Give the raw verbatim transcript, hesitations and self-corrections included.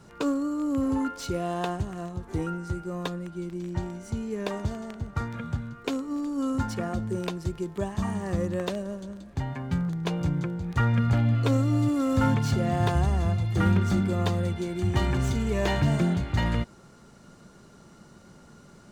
Ooh, child, things are gonna get easier. Ooh, child, things will get brighter. Ooh, child, things are gonna get easier.